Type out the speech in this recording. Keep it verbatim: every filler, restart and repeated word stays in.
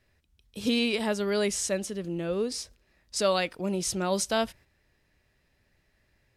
he has a really sensitive nose. So, like, when he smells stuff,